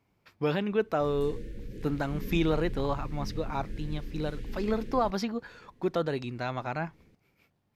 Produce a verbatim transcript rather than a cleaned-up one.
Bahkan gue tahu tentang filler itu, maksud gue artinya filler. Filler tuh apa sih? Gue gue tahu dari Gintama karena